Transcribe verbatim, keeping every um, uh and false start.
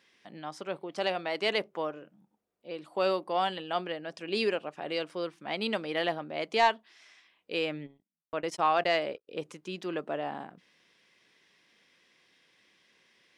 nosotros escuchar las gambetear es por el juego con el nombre de nuestro libro referido al fútbol femenino, Mirarlas gambetear. Eh, por eso ahora este título para...